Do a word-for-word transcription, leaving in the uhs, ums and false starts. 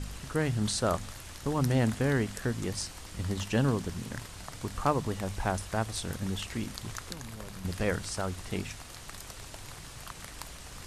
The Grey himself, though a man very courteous in his general demeanor, would probably have passed Vavasor in the street with still more than the barest salutation.